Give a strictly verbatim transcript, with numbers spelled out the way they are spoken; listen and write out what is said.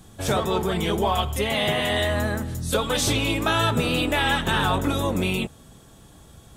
Troubled when you walked in. So machine mommy now, blue me.